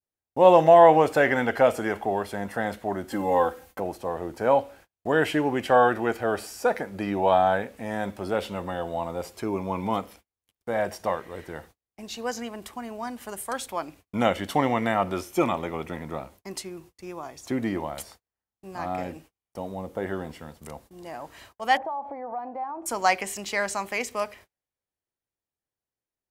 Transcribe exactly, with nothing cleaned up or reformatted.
Well, Amara was taken into custody, of course, and transported to our Gold Star Hotel, where she will be charged with her second D U I and possession of marijuana. That's two in one month. Bad start right there. And she wasn't even twenty-one for the first one. No, she's twenty-one now. It's still not legal to drink and drive. And two D U Is. Two D U Is. Not I good. Don't want to pay her insurance bill. No. Well, that's all for your rundown. So like us and share us on Facebook.